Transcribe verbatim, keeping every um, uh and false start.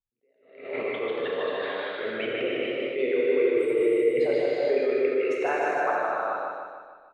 Totalmente, pero pues es así, pero está